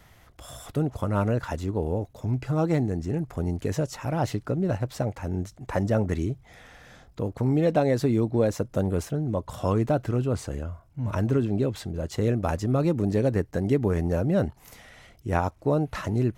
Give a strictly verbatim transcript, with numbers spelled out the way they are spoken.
모든 권한을 가지고 공평하게 했는지는 본인께서 잘 아실 겁니다. 협상 단, 단장들이. 또 국민의당에서 요구했었던 것은 뭐 거의 다 들어줬어요. 음. 안 들어준 게 없습니다. 제일 마지막에 문제가 됐던 게 뭐였냐면 야권 단일